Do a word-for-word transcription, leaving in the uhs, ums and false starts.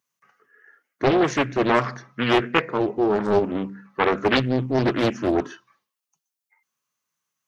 Tongersdeitenacht wie er ek al oanholden foar it riden ûnder ynfloed.